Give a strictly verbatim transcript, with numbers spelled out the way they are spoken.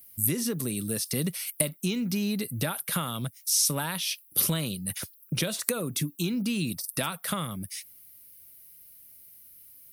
visibly listed at indeed.com slash plain. Just go to indeed.com